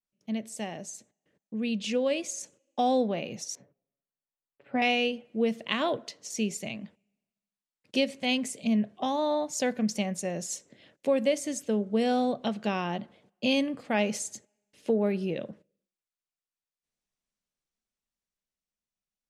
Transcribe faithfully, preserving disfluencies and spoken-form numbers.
And it says, rejoice always. Pray without ceasing. Give thanks in all circumstances, for this is the will of God in Christ for you.